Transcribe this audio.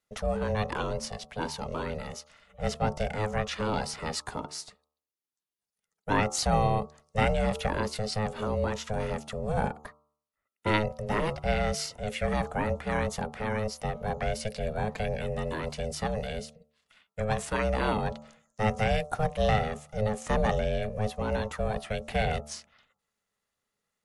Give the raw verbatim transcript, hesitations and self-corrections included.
two hundred ounces plus or minus is what the average house has cost. Right, so then you have to ask yourself, how much do I have to work? And that is, if you have grandparents or parents that were basically working in the nineteen seventies, you will find out that they could live in a family with one or two or three kids